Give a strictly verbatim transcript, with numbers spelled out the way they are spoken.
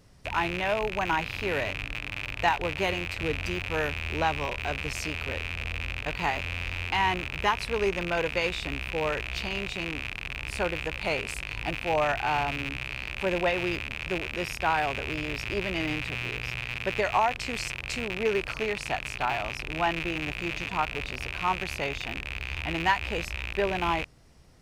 I know when I hear it that we're getting to a deeper level of the secret, okay? And that's really the motivation for changing sort of the pace and for um, for the way we, the, the style that we use even in interviews. But there are two, two really clear set styles, one being the Future Talk, which is a conversation. And in that case, Bill and I